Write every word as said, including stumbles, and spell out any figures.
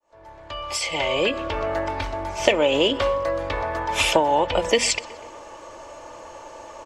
two, three, four of the